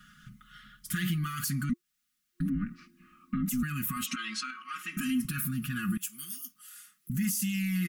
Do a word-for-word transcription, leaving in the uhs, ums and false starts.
taking marks in good points. It's really frustrating. So I think that he definitely can average more. This year,